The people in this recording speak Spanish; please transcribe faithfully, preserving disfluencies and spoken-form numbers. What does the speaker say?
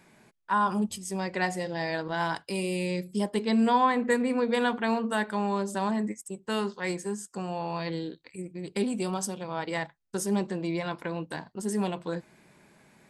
Ah, muchísimas gracias, la verdad. Eh, fíjate que no entendí muy bien la pregunta, como estamos en distintos países, como el, el, el idioma suele variar. Entonces no entendí bien la pregunta. No sé si me la puedes.